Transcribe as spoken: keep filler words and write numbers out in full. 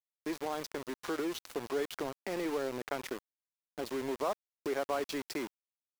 These wines can be produced from grapes grown anywhere in the country. As we move up, we have I G T,